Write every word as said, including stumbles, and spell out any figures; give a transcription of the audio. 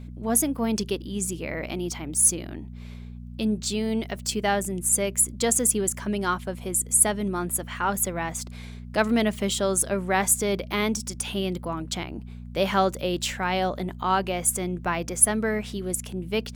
wasn't going to get easier anytime soon. In June of two thousand six, just as he was coming off of his seven months of house arrest, government officials arrested and detained Guangcheng. They held a trial in August, and by December, he was convicted